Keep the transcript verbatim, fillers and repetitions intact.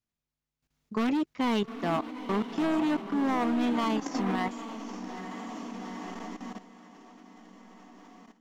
ご理解とご協力をお願いします。